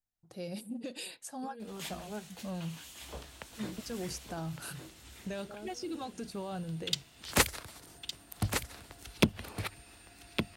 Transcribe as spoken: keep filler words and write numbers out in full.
대 성악이 어, 정말. 응, 진짜 멋있다. 내가 클래식 음악도 좋아하는데.